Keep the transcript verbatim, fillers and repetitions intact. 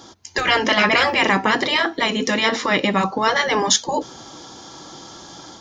Durante la Gran Guerra Patria, la editorial fue evacuada de Moscú.